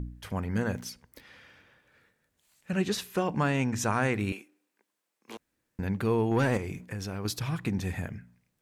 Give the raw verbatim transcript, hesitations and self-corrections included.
twenty minutes. And I just felt my anxiety and then go away as I was talking to him.